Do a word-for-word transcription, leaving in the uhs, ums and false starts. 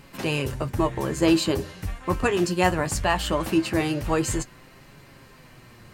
Day of Mobilization. We're putting together a special featuring voices